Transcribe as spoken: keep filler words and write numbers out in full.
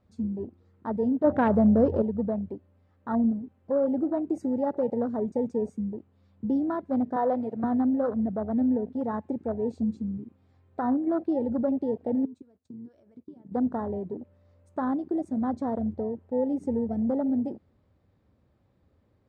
వచ్చింది. అదేంటో కాదండోయ్ ఎలుగుబంటి. అవును, ఓ ఎలుగుబంటి సూర్యాపేటలో హల్చల్ చేసింది. డీమార్ట్ వెనకాల నిర్మాణంలో ఉన్న భవనంలోకి రాత్రి ప్రవేశించింది. టౌన్లోకి ఎలుగుబంటి ఎక్కడి నుంచి వచ్చిందో ఎవరికీ అర్థం కాలేదు. స్థానికుల సమాచారంతో పోలీసులు వందల మంది